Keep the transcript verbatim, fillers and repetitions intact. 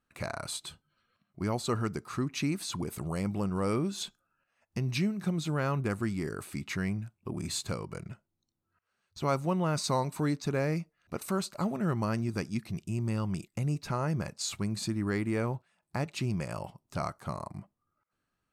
cast. We also heard the Crew Chiefs with Ramblin' Rose, and June Comes Around Every Year featuring Louise Tobin. So I have one last song for you today, but first I want to remind you that you can email me anytime at swing city radio at gmail dot com.